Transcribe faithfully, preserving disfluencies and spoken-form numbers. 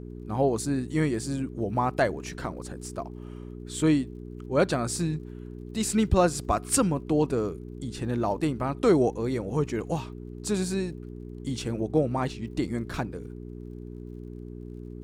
然后我是因为也是我妈带我去看，我才知道。所以我要讲的是 ，Disney Plus 把这么多的以前的老电影，把它对我而言，我会觉得哇，这就是以前我跟我妈一起去电影院看的